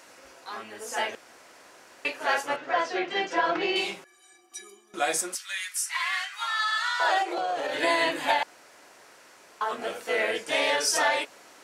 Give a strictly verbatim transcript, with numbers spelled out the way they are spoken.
On the second class, my professor did tell me two license plates and one wooden head. On the third day of psych,